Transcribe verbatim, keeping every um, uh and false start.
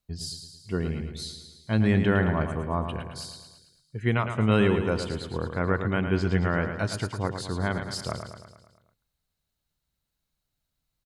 is dreams, and the enduring life of objects. If you're not familiar with Esther's work, I recommend visiting her at esther clark ceramics dot com.